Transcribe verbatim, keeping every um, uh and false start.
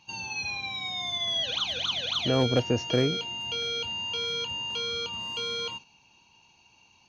Now press S three.